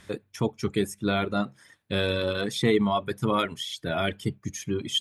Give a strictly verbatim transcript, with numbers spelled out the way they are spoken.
Çok çok eskilerden e, şey muhabbeti varmış işte erkek güçlü işte